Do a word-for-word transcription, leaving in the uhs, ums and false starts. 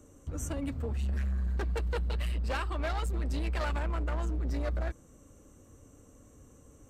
O sangue puxa. Já arrumei umas mudinhas que ela vai mandar umas mudinhas pra